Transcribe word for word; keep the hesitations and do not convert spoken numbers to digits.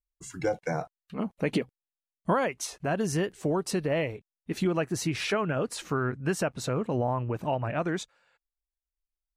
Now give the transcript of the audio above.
forget that. Oh, thank you. All right. That is it for today. If you would like to see show notes for this episode, along with all my others,